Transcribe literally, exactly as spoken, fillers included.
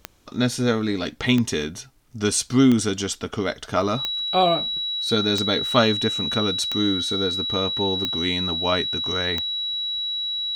necessarily like painted. The sprues are just the correct colour. All right. So there's about five different coloured sprues. So there's the purple, the green, the white, the grey.